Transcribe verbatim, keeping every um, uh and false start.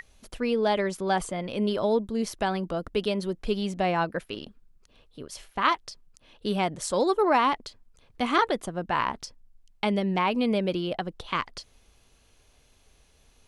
three letters lesson in the Old Blue Spelling Book begins with Piggy's biography. He was fat, he had the soul of a rat, the habits of a bat, and the magnanimity of a cat.